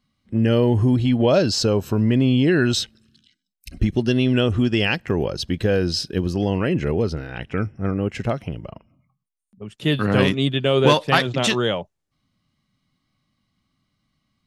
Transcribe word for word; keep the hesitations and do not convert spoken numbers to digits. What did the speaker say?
know who he was. So for many years, people didn't even know who the actor was because it was the Lone Ranger. It wasn't an actor. I don't know what you're talking about. Those kids right. don't need to know that well, Santa's I, not just, real.